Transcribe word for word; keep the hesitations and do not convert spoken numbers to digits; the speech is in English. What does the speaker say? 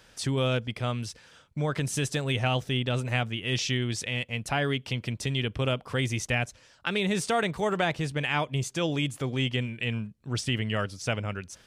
Tua becomes more consistently healthy, doesn't have the issues, and, and Tyreek can continue to put up crazy stats. I mean, his starting quarterback has been out, and he still leads the league in, in receiving yards with seven hundred.